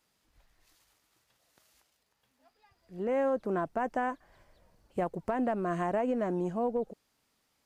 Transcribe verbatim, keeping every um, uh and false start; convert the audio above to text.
Leo tunapata ya kupanda maharagi na mihogo.